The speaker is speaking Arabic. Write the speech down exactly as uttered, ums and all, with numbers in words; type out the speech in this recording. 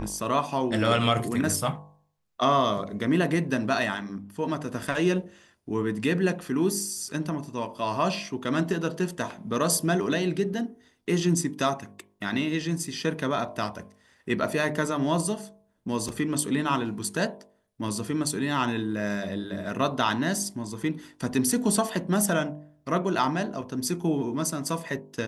الصراحة اللي هو و... الماركتينج، والناس صح؟ اه جميلة جدا بقى، يعني فوق ما تتخيل. وبتجيب لك فلوس انت ما تتوقعهاش، وكمان تقدر تفتح براس مال قليل جدا ايجنسي بتاعتك. يعني ايه ايجنسي؟ الشركة بقى بتاعتك يبقى فيها كذا موظف، موظفين مسؤولين عن البوستات، موظفين مسؤولين عن ال ال الرد على الناس، موظفين. فتمسكوا صفحة مثلا رجل اعمال، او تمسكوا مثلا صفحة